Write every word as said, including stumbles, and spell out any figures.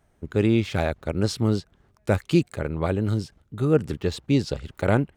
جانٛکٲری شایع کرنس منٛز تحقیق کرن والٮ۪ن ہٕنٛز غٲر دلچسپی ظٲہر کران۔